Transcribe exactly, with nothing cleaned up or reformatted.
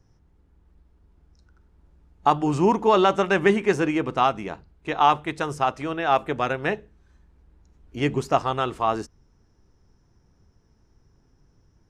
اب حضور کو اللہ تعالیٰ نے وحی کے ذریعے بتا دیا کہ آپ کے چند ساتھیوں نے آپ کے بارے میں یہ گستاخانہ الفاظ